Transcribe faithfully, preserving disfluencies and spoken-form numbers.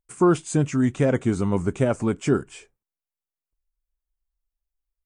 First Century Catechism of the Catholic Church.